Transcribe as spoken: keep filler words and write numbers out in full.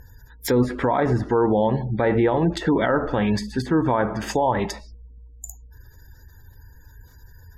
Those prizes were won by the only two airplanes to survive the flight.